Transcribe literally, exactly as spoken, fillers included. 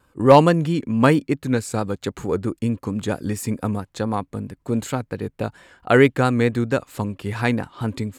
ꯔꯣꯃꯥꯟꯒꯤ ꯃꯩ ꯏꯠꯇꯨꯅ ꯁꯥꯕ ꯆꯐꯨ ꯑꯗꯨ ꯏꯪ ꯀꯨꯝꯖꯥ ꯂꯤꯁꯤꯡ ꯑꯃ ꯆꯃꯥꯄꯟ ꯀꯨꯟꯊ꯭ꯔꯥ ꯇꯔꯦꯠꯇ ꯑꯔꯤꯀꯥꯃꯦꯗꯨꯗ ꯐꯪꯈꯤ ꯍꯥꯏꯅ ꯍꯟꯇꯤꯡ